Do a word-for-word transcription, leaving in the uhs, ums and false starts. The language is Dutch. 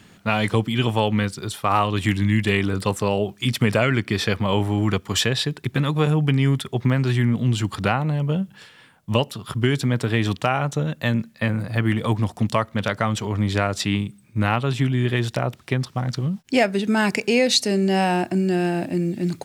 Nou, ik hoop in ieder geval met het verhaal dat jullie nu delen... dat er al iets meer duidelijk is, zeg maar, over hoe dat proces zit. Ik ben ook wel heel benieuwd, op het moment dat jullie een onderzoek gedaan hebben... wat gebeurt er met de resultaten? En, en hebben jullie ook nog contact met de accountantsorganisatie... nadat jullie de resultaten bekendgemaakt hebben? Ja, we maken eerst een, uh, een, uh, een, een